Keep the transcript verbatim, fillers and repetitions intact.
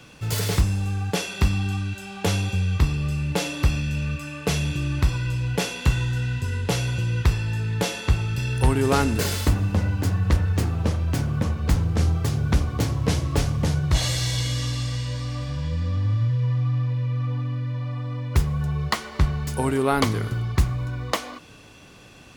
Oriolanda. Oriolanda.